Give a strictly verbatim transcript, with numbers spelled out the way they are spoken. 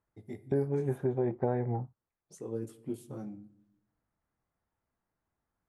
C'est vrai, c'est vrai, carrément. Ça va être plus fun.